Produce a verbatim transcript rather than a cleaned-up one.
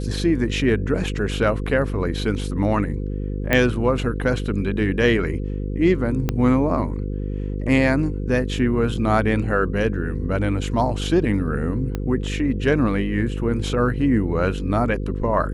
to see that she had dressed herself carefully since the morning, as was her custom to do daily, even when alone, and that she was not in her bedroom, but in a small sitting room, which she generally used when Sir Hugh was not at the park.